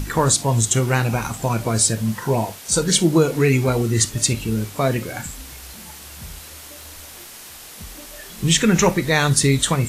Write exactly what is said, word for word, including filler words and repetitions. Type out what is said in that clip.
corresponds to around about a five by seven crop. So this will work really well with this particular photograph. I'm just going to drop it down to twenty-five